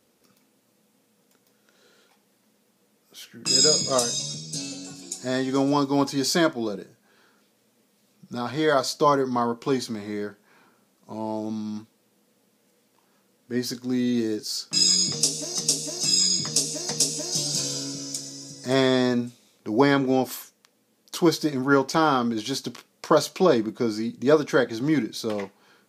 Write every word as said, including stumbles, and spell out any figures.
Screw it up. All right. And you're going to want to go into your sample edit. Now here I started my replacement here. Um, basically it's, and the way I'm going to f twist it in real time is just to press play because the, the other track is muted. So